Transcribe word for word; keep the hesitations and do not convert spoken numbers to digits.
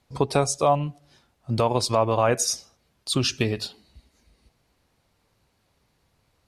Protest an, doch es war bereits zu spät.